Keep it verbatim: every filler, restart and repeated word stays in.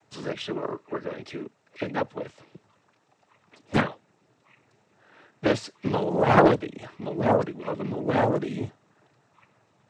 So that's what we're going to end up with. Now, this morality, morality, we have a morality